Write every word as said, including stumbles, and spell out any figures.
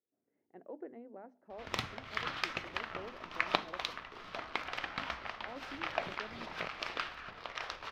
and open any last call and any other suits for their gold and bronze medal finishes. All teams are getting